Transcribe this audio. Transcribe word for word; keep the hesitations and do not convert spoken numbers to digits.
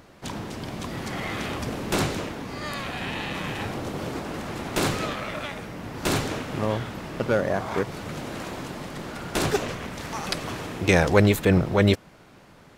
Oh, that's very accurate. Yeah, when you've been when you.